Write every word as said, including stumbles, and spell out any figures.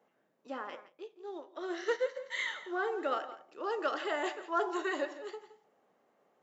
Yeah, eh, no. One got one got hair, one don't have.